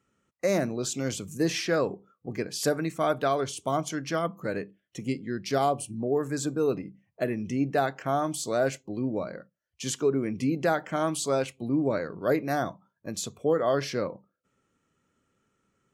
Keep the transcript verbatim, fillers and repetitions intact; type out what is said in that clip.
And listeners of this show will get a seventy-five dollars sponsored job credit to get your jobs more visibility at Indeed.com slash Blue Wire. Just go to Indeed.com slash Blue Wire right now and support our show.